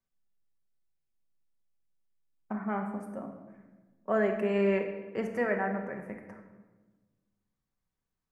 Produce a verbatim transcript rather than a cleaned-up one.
Ajá, justo. O de que este verano perfecto.